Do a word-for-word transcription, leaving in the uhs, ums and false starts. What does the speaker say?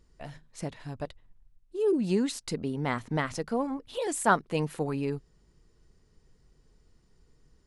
said Herbert. "You used to be mathematical. Here's something for you."